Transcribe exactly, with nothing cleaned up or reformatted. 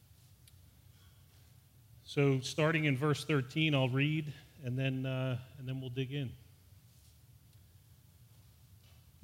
So starting in verse thirteen, I'll read, and then, uh, and then we'll dig in.